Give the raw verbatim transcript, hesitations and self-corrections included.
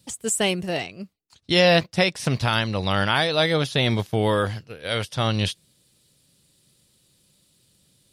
It's the same thing. Yeah, it takes some time to learn. I like I was saying before, I was telling you